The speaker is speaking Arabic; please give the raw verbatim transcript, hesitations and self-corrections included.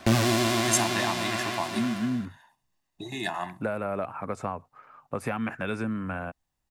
تسع دقايق عمالين يشوفوا عليك. امم. ايه يا عم؟ لا لا لا، حاجة صعبة. خلاص يا عم، احنا لازم